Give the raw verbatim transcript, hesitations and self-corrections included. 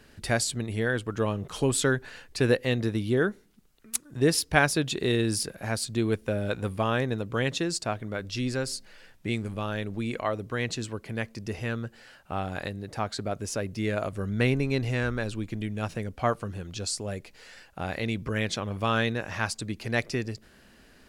Testament here as we're drawing closer to the end of the year. This passage is has to do with the, the vine and the branches, talking about Jesus being the vine. We are the branches. We're connected to him. Uh, and it talks about this idea of remaining in him as we can do nothing apart from him, just like uh, any branch on a vine has to be connected